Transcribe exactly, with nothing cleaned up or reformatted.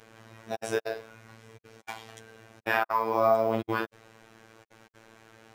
That's it. Now, uh, when you went